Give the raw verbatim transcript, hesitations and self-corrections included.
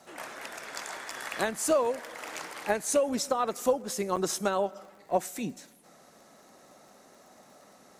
And so, and so we started focusing on the smell of feet.